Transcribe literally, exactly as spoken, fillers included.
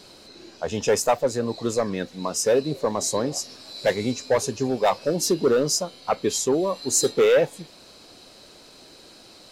A gente já está fazendo o cruzamento de uma série de informações para que a gente possa divulgar com segurança a pessoa, o C P F